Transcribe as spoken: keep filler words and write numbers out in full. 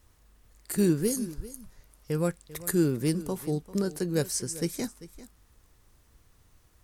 Kuvin. Jeg ble kuvin på foten etter grefsestikket.